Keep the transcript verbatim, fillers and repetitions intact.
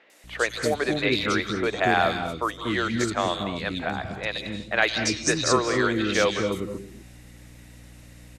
transformative nature it could have for years to come, the impact. And, and I teased this earlier in the show, but